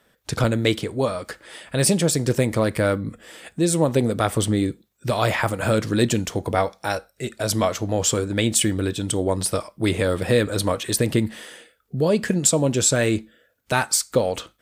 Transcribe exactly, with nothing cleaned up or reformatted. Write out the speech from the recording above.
to kind of make it work. And it's interesting to think like, um, this is one thing that baffles me, that I haven't heard religion talk about at, as much, or more so the mainstream religions or ones that we hear over here as much, is thinking, why couldn't someone just say, that's God?